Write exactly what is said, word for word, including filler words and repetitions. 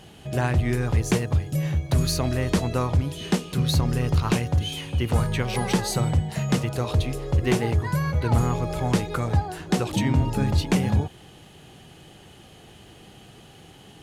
La lueur est zébrée, tout semble être endormi, tout semble être arrêté. Des voitures jonchent le sol, et des tortues et des Legos. Demain reprend l'école, dors-tu mon petit héros?